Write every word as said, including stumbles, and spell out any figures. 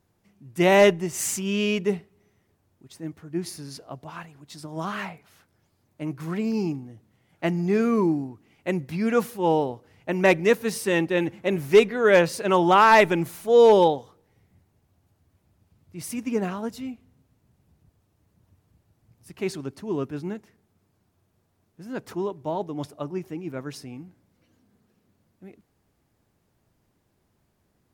dead seed, which then produces a body which is alive and green and new and beautiful and magnificent and, and vigorous and alive and full. Do you see the analogy? It's the case with a tulip, isn't it? Isn't a tulip bulb the most ugly thing you've ever seen? I mean,